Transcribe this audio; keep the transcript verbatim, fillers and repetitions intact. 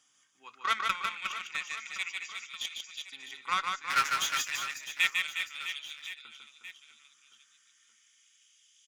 Вот. Кроме того, вы можете